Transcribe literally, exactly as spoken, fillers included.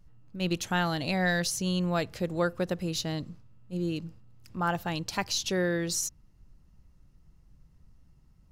maybe trial and error, seeing what could work with a patient, maybe modifying textures.